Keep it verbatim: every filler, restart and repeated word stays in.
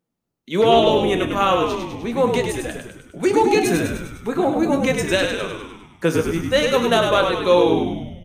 You all owe me an apology. We gonna get to that. We gonna get to that. We gonna we gonna get to that though. Because if you think I'm not about to go